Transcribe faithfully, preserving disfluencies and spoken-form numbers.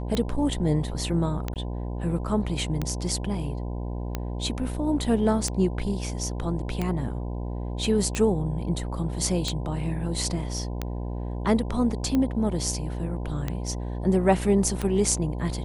Her deportment was remarked, her accomplishments displayed. She performed her last new pieces upon the piano. She was drawn into conversation by her hostess, and upon the timid modesty of her replies and the reverence of her listening attitude,